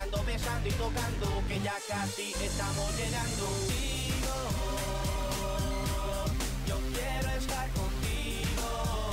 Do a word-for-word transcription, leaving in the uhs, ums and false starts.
Ando besando y tocando, que ya casi estamos llegando. Contigo, yo quiero estar contigo.